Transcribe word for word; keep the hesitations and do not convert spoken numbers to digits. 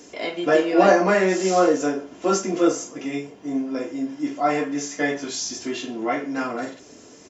Like why am I editing one is like first thing first, okay? In like in if I have this kind of situation right now, right?